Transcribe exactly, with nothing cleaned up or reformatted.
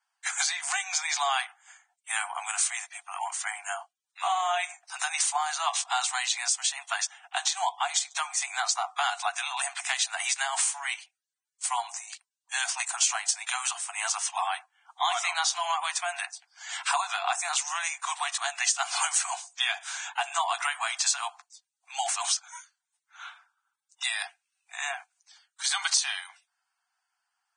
Because he rings and he's like, you know, I'm going to free the people I want freeing now. Bye. And then he flies off as Rage Against the Machine plays. And do you know what? I actually don't think that's that bad. Like, the little implication that he's now free from the earthly constraints and he goes off and he has a fly. I think that's an alright way to end it. However, I think that's a really good way to end a standalone film. Yeah. And not a great way to set up more films. Yeah. Yeah. Because number two,